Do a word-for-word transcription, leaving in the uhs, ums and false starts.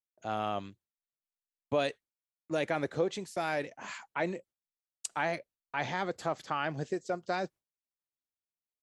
Um, but like on the coaching side, I, I, I have a tough time with it sometimes